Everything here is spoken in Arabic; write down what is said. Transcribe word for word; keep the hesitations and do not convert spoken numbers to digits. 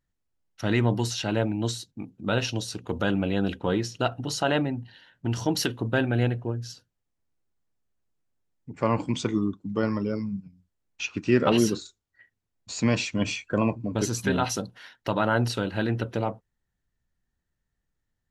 فليه ما تبصش عليها من نص، بلاش نص الكوبايه المليان الكويس، لا بص عليها من من خمس الكوبايه المليان الكويس. فعلا خمس الكوباية المليان مش كتير قوي، احسن. بس بس ماشي ماشي كلامك بس منطقي ستيل يعني. احسن. طب انا عندي سؤال، هل انت بتلعب